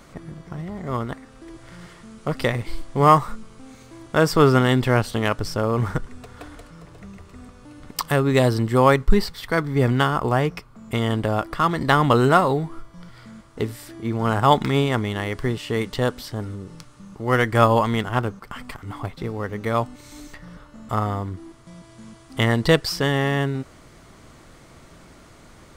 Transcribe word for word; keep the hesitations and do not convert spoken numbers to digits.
Okay, go on there. Okay, well, this was an interesting episode. I hope you guys enjoyed. Please subscribe if you have not, like, and uh, comment down below if you want to help me. I mean, I appreciate tips and where to go. I mean, I, had a, I got no idea where to go. Um, and tips and